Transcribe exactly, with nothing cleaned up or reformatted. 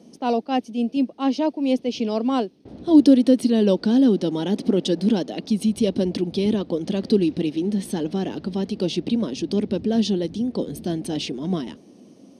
alocați din timp, așa cum este și normal. Autoritățile locale au demarat procedura de achiziție pentru încheierea contractului privind salvarea acvatică și prim ajutor pe plajele din Constanța și Mamaia.